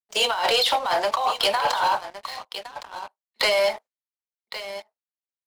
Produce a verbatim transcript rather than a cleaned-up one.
네 말이 좀 맞는 것 같긴 하다. 그래. 그래.